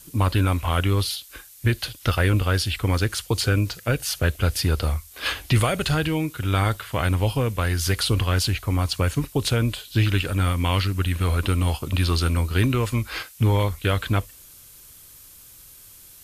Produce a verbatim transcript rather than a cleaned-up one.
Martin Lampadius mit dreiunddreißig Komma sechs Prozent als Zweitplatzierter. Die Wahlbeteiligung lag vor einer Woche bei sechsunddreißig Komma fünfundzwanzig Prozent. Sicherlich eine Marge, über die wir heute noch in dieser Sendung reden dürfen. Nur ja knapp